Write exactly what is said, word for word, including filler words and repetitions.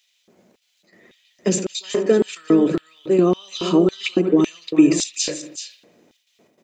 As the flag unfurled, they all howled like wild beasts.